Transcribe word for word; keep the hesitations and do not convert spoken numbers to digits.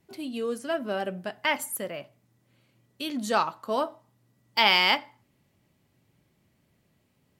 to use the verb essere. Il gioco è